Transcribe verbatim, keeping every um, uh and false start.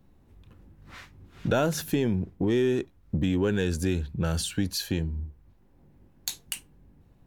Dat film wey be wednesday na sweet film.